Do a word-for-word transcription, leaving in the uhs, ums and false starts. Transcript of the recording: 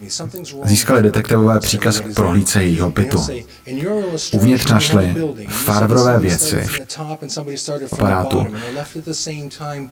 Získali detektivové příkaz k prohlídce jejího bytu. Uvnitř našli Farberové věci v aparátu